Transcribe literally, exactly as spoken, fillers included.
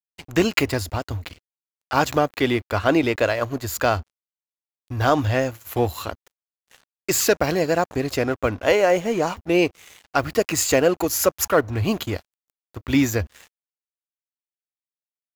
दिल के जज्बातों की आज मैं आपके लिए कहानी लेकर आया हूं जिसका नाम है वो खत। इससे पहले अगर आप मेरे चैनल पर नए आए हैं या आपने अभी तक इस चैनल को सब्सक्राइब नहीं किया तो प्लीज